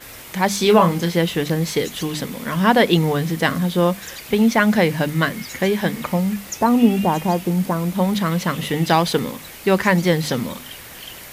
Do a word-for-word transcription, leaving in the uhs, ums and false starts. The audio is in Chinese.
他希望这些学生写出什么，然后他的引文是这样，他说冰箱可以很满，可以很空，当你打开冰箱，通常想寻找什么，又看见什么。